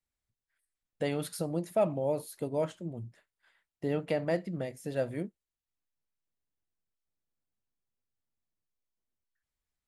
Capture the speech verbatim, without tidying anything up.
Tem uns que são muito famosos, que eu gosto muito. Tem um que é Mad Max, você já viu?